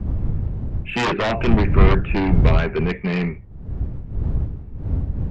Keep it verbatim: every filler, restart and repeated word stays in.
She is often referred to by the nickname